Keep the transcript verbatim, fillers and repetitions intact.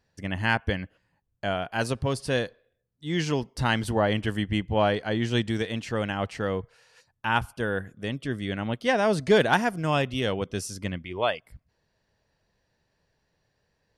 going to happen. Uh, as opposed to usual times where I interview people, I, I usually do the intro and outro after the interview. And I'm like, yeah, that was good. I have no idea what this is going to be like.